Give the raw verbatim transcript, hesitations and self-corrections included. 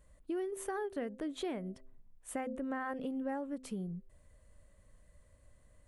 "You insulted the gent," said the man in velveteen.